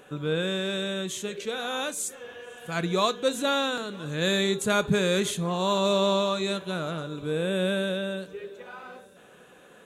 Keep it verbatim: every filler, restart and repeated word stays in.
قلب شکست فریاد بزن هی تپش های قلب